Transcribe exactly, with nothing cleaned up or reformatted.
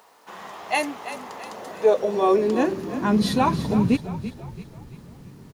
en de omwonenden aan de slag om dit